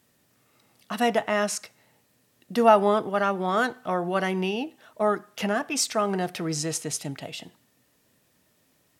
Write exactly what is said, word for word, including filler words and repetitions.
I've had to ask, do I want what I want or what I need? Or can I be strong enough to resist this temptation?